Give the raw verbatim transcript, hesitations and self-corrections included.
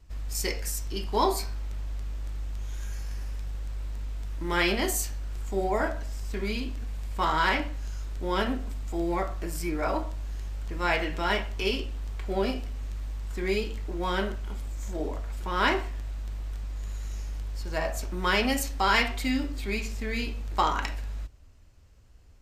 six equals minus four, three, five, one, four, zero divided by eight point three one four five. So that's minus five two three three five.